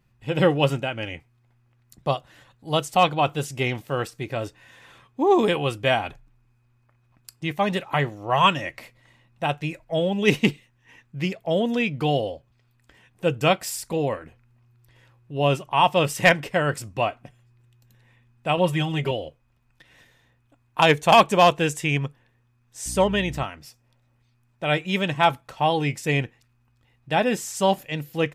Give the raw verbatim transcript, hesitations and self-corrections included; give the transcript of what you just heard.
there wasn't that many. But let's talk about this game first because, woo, it was bad. Do you find it ironic that the only, the only goal the Ducks scored was off of Sam Carrick's butt? That was the only goal. I've talked about this team so many times that I even have colleagues saying that is self-inflicted